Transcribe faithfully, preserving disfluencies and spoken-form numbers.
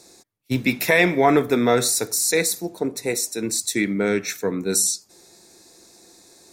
He became one of the most successful contestants to emerge from this.